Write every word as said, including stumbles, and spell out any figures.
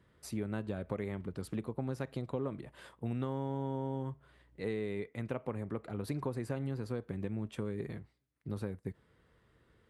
allá, por ejemplo, te explico cómo es aquí en Colombia. Uno eh, entra, por ejemplo, a los cinco o seis años, eso depende mucho de, no sé, de